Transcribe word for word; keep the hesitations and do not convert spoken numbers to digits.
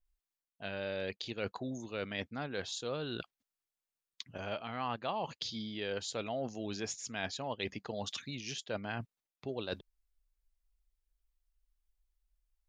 euh, qui recouvre maintenant le sol. Euh, un hangar qui, euh, selon vos estimations, aurait été construit justement pour la...